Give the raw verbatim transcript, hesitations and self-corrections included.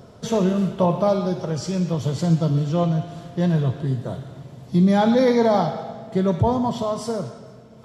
Eso de un total de trescientos sesenta millones en el hospital. Y me alegra que lo podamos hacer.